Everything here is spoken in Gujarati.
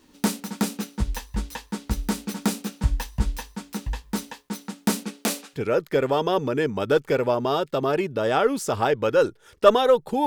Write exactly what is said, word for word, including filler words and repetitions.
રદ કરવામાં મને મદદ કરવામાં તમારી દયાળુ સહાય બદલ તમારો ખૂબ